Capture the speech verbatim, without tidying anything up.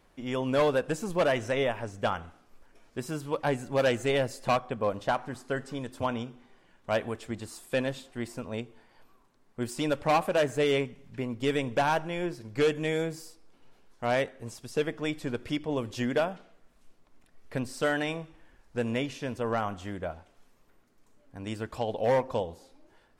you'll know that this is what Isaiah has done. This is what Isaiah has talked about in chapters thirteen to twenty, right, which we just finished recently. We've seen the prophet Isaiah been giving bad news and good news, right, and specifically to the people of Judah concerning the nations around Judah. And these are called oracles.